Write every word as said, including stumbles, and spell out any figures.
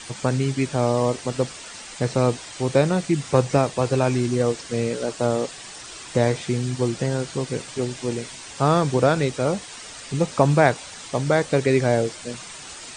Funny भी था और मतलब ऐसा होता है ना कि बदला बदला ले लिया उसने, ऐसा डैशिंग बोलते हैं उसको, जो बोले। हाँ बुरा नहीं था, मतलब कम बैक कम बैक करके दिखाया उसने।